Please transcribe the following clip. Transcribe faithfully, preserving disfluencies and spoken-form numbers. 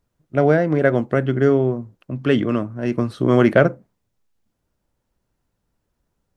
la weá y me voy a ir a comprar, yo creo, un Play uno ahí con su memory card.